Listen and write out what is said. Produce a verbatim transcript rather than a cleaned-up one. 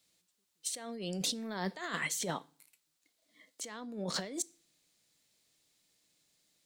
湘云听了大笑，贾母很